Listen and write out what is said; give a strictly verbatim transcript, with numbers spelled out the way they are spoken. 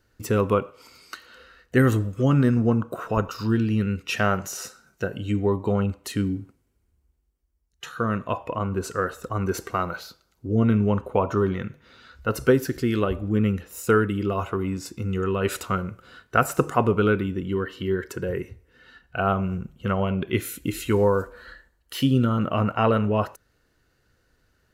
detail, but there's one in one quadrillion chance that you are going to turn up on this earth, on this planet. One in one quadrillion. That's basically like winning thirty lotteries in your lifetime. That's the probability that you are here today. Um, you know, and if if you're keen on, on Alan Watts,